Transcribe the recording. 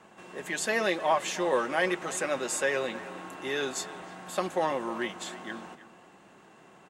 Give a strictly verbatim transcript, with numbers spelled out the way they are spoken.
If you're sailing offshore, ninety percent of the sailing is some form of a reach. You're